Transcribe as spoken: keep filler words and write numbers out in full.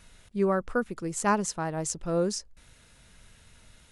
You are perfectly satisfied, I suppose?